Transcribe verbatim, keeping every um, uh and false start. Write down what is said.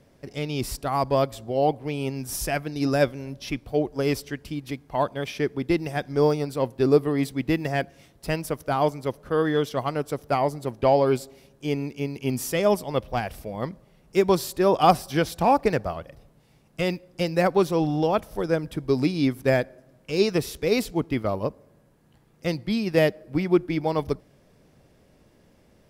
at any Starbucks, Walgreens, seven eleven, Chipotle strategic partnership. We didn't have millions of deliveries. We didn't have tens of thousands of couriers or hundreds of thousands of dollars in, in, in sales on the platform. It was still us just talking about it. And, and that was a lot for them to believe that A, the space would develop, and B, that we would be one of the